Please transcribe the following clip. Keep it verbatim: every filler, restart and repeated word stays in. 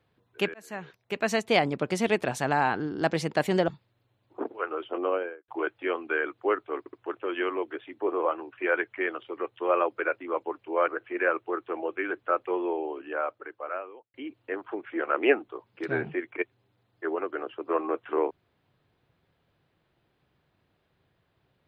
¿Qué pasa qué pasa este año? ¿Por qué se retrasa la, la presentación de los...? Bueno, eso no es cuestión del puerto. El puerto, yo lo que sí puedo anunciar es que nosotros toda la operativa portuaria refiere al puerto de Motril, está todo ya preparado y en funcionamiento. Quiere claro. decir que, que, bueno, que nosotros nuestro...